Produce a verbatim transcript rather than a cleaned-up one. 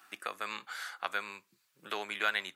Adică avem, avem două milioane în